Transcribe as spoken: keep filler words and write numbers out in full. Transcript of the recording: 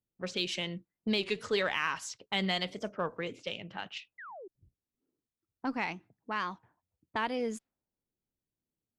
conversation, make a clear ask, and then if it's appropriate, stay in touch. Okay. Wow. That is